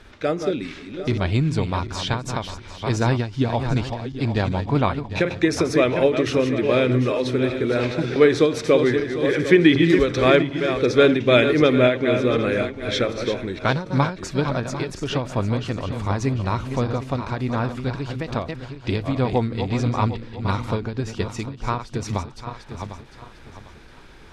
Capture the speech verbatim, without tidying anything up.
Immerhin, so Marx scherzhaft, er sei ja hier auch nicht in der Mongolei. Ich habe gestern zwar im Auto schon die Bayern-Hymne auswendig gelernt, aber ich soll es, glaube ich, ich empfinde ich nicht übertreiben. Das werden die Bayern immer merken und sagen, naja, er schafft es doch nicht. Reinhard Marx wird als Erzbischof von München und Freising Nachfolger von Kardinal Friedrich Wetter, der wiederum in diesem Amt Nachfolger des jetzigen Papstes war.